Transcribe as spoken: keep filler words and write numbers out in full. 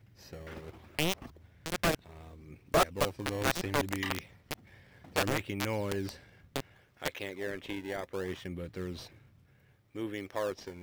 So, um, yeah, both of those seem to be, they're making noise. I can't guarantee the operation, but there's moving parts in